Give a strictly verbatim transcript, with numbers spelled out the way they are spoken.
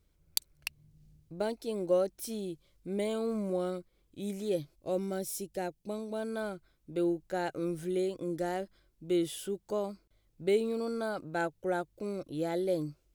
Banki ngoti meumwa ilie oma sika kpangbana bewuka nvle nga besukɔ benyununa bakula kun yalɛn.